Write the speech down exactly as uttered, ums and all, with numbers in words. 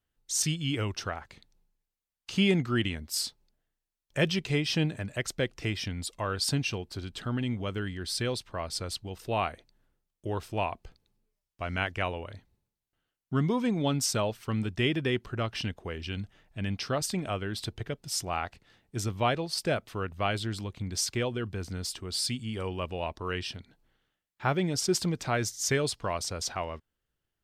C E O track. Key ingredients. Education and expectations are essential to determining whether your sales process will fly or flop. By Matt Galloway. Removing oneself from the day-to-day production equation and entrusting others to pick up the slack is a vital step for advisors looking to scale their business to a C E O-level operation. Having a systematized sales process, however,